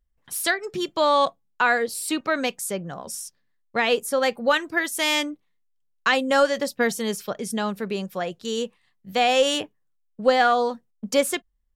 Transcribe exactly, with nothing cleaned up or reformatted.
certain people are super mixed signals, right? So like one person, I know that this person is is known for being flaky. They will disappear